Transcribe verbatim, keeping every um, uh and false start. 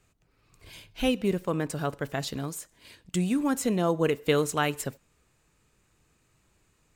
Hey, beautiful mental health professionals. Do you want to know what it feels like to